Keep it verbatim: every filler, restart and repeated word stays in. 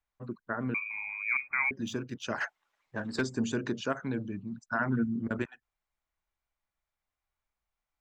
برضه كنت عامل لشركة شحن، يعني سيستم شركة شحن بتتعامل ما بين.